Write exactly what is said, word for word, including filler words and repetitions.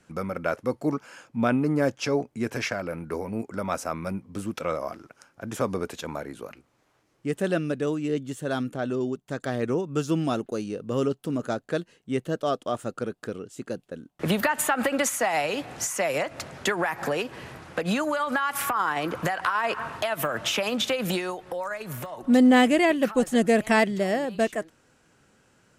በመርዳት በኩል ማንኛቸው የተሻለ እንደሆኑ ለማሳመን ብዙ ጥረዋል። አዲሱ አበበ ተጨማሪ ይዟል። የተለመደው የእጅ ሰላምታ ልውውጥ ተካሄዶ ብዙም አልቆየ። በሁለቱ መካከል የተጧጧፈ ክርክር ሲቀጥል If you've got something to say, say it directly, but you will not find that I ever changed a view or a vote. መናገር ያለበት ነገር ካለ በቀጥ